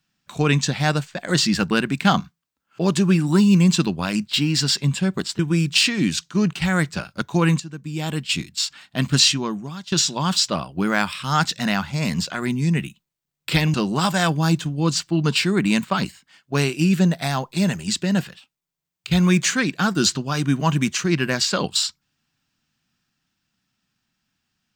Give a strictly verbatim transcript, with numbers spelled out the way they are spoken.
according to how the Pharisees had let it become? Or do we lean into the way Jesus interprets? Do we choose good character according to the Beatitudes and pursue a righteous lifestyle where our heart and our hands are in unity? Can we love our way towards full maturity and faith, where even our enemies benefit? Can we treat others the way we want to be treated ourselves?